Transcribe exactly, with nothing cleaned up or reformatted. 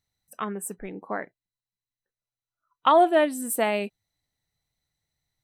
on the Supreme Court. All of that is to say,